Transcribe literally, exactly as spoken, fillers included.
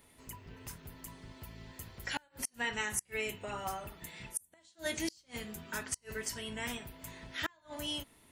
Come to my masquerade ball, special edition, October twenty-ninth, Halloween